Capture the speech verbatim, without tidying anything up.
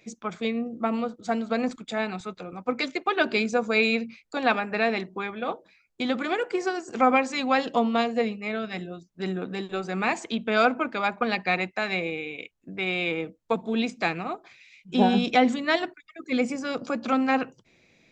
pues, por fin vamos o sea, nos van a escuchar a nosotros, ¿no? Porque el tipo lo que hizo fue ir con la bandera del pueblo, y lo primero que hizo es robarse igual o más de dinero de los de lo de los demás, y peor porque va con la careta de de populista, ¿no? Ajá. Y al final lo primero que les hizo fue tronar